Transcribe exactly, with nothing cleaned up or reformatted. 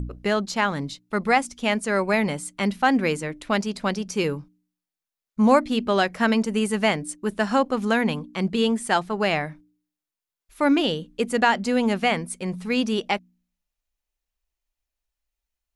Build Challenge for Breast Cancer Awareness and Fundraiser twenty twenty-two. More people are coming to these events with the hope of learning and being self-aware. For me, it's about doing events in three D